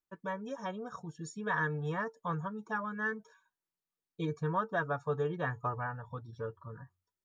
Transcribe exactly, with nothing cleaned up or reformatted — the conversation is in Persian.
هدایتمندی حریم خصوصی و امنیت، آنها می‌توانند اعتماد و وفاداری در کاربران خود ایجاد کنند.